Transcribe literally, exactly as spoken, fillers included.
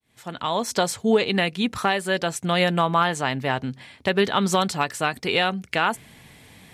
Davon aus, dass hohe Energiepreise das neue Normal sein werden. Der Bild am Sonntag sagte er, Gas